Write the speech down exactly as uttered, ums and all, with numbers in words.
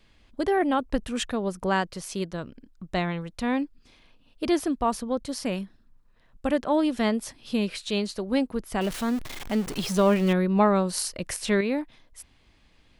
Whether or not Petrushka was glad to see the Baron return, it is impossible to say. But at all events, he exchanged a wink with Selifan, and his ordinary morose exterior